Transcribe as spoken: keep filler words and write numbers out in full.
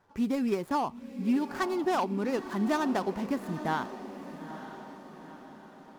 비대위에서 뉴욕 한인회 업무를 관장한다고 밝혔습니다.